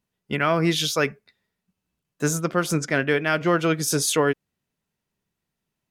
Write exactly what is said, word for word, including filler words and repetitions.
You know, he's just like, this is the person that's going to do it. Now, George Lucas's story,